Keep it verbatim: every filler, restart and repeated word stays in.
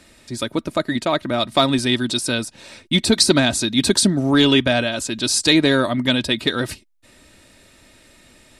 He's like, what the fuck are you talking about? And finally, Xavier just says, you took some acid. You took some really bad acid. Just stay there. I'm going to take care of you.